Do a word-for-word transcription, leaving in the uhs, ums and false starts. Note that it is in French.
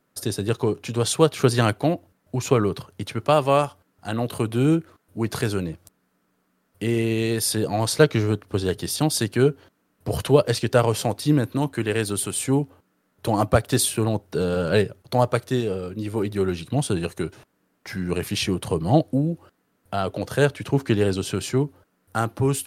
C'est-à-dire que tu dois soit choisir un camp ou soit l'autre. Et tu peux pas avoir un entre-deux où être raisonné. Et c'est en cela que je veux te poser la question, c'est que pour toi, est-ce que tu as ressenti maintenant que les réseaux sociaux t'ont impacté selon, euh, allez, t'ont impacté euh, niveau idéologiquement, c'est-à-dire que tu réfléchis autrement, ou au contraire, tu trouves que les réseaux sociaux imposent